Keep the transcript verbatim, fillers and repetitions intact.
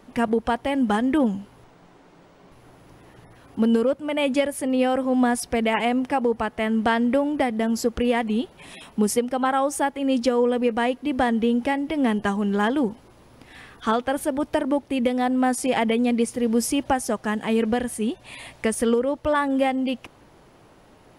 Kabupaten Bandung. Menurut manajer senior Humas P D A M Kabupaten Bandung Dadang Supriyadi, musim kemarau saat ini jauh lebih baik dibandingkan dengan tahun lalu. Hal tersebut terbukti dengan masih adanya distribusi pasokan air bersih ke seluruh pelanggan di